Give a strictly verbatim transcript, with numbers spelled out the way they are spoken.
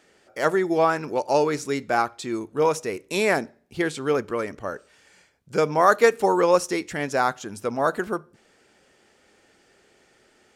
Everyone will always lead back to real estate. And here's the really brilliant part. The market for real estate transactions, the market for